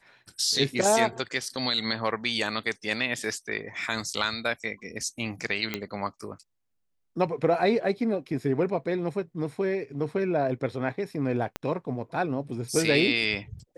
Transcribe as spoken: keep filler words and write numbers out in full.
Sí, y Está, siento que es como el mejor villano que tiene, es este Hans Landa, que, que es increíble cómo actúa. no, pe- pero hay, hay quien, quien se llevó el papel, no fue, no fue, no fue la- el personaje, sino el actor como tal, ¿no? Pues después de ahí, Sí,